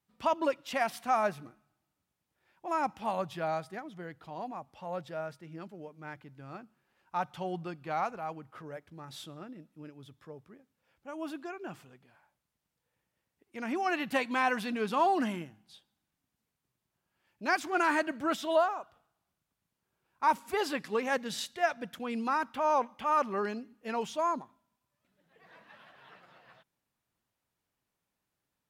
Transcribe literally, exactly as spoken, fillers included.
public chastisement. Well, I apologized. I was very calm. I apologized to him for what Mac had done. I told the guy that I would correct my son when it was appropriate. But I wasn't good enough for the guy. You know, he wanted to take matters into his own hands. And that's when I had to bristle up. I physically had to step between my to- toddler and, and Osama.